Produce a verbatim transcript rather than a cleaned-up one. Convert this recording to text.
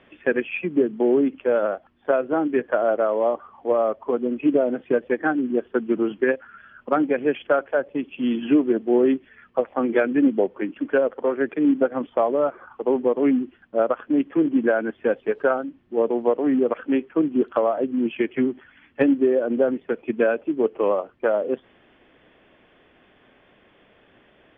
سەرشی بێت بۆەوەی کە سازان بێتە ئاراوە و کۆدەنجی دانە سیاسەکانی لەسەر دروست بێ ڕەنگە هێشتا کاتێکی زوو بێ بۆی هەڵسەنگاندنی بۆ بکەین چونکە پرۆژەکەی بەرهەم ساڵە ڕوبەڕووی ڕخنەی توندی لانە سیاسیەکان و ڕوبەڕووی ڕخنەی توندی قەواعید نیشێتی و هەندێ ئەندامی سەرکردایەتی بۆتەوە کە ئێستا